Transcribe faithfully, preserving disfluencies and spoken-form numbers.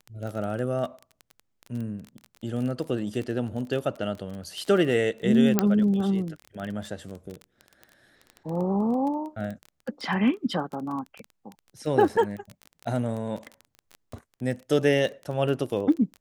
だからあれは、うん、いろんなとこで行けて、でも本当良かったなと思います。一人で うん エルエー とか旅行しに行ったうんうん。時もありましたし、僕。おお、はい。チャレンジャーだな、結構。そうですね。あの、ネットで泊まるとこうん。